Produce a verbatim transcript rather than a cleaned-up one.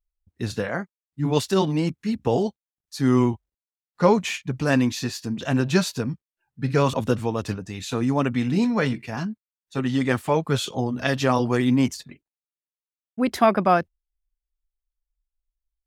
is there. You will still need people to coach the planning systems and adjust them because of that volatility. So you want to be lean where you can so that you can focus on agile where you need to be. We talk about